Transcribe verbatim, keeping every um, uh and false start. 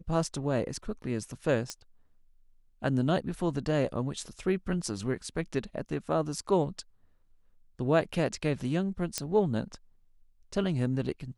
passed away as quickly as the first, and the night before the day on which the three princes were expected at their father's court, the White Cat gave the young prince a walnut, telling him that it contained